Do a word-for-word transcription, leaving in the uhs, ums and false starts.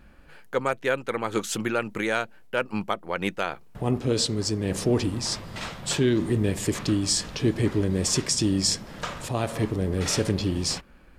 Kematian termasuk sembilan pria dan empat wanita. One person was in their forties, two in their fifties, two people in their sixties, five people in their seventies.